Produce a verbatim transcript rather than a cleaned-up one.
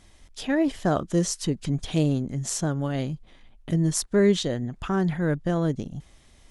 Carrie felt this to contain, in some way, an aspersion upon her ability.